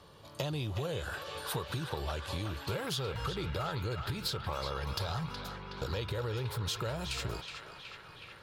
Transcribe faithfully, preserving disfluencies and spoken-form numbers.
Anywhere for people like you. There's a pretty darn good pizza parlor in town. They make everything from scratch.